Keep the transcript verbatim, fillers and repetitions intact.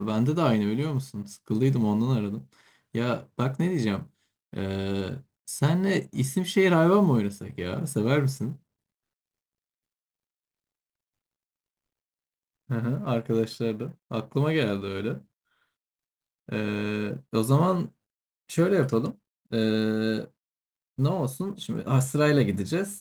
Bende de aynı biliyor musun? Sıkıldıydım ondan aradım. Ya bak ne diyeceğim. Ee, senle isim şehir hayvan mı oynasak ya? Sever misin? Hı hı, arkadaşlar da. Aklıma geldi öyle. Ee, o zaman şöyle yapalım. Ee, ne olsun? Şimdi ha, sırayla gideceğiz.